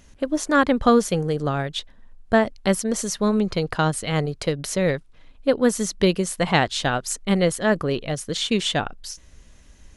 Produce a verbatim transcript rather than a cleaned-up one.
It was not imposingly large, but, as Missus Wilmington caused Annie to observe, it was as big as the hat shops and as ugly as the shoe shops.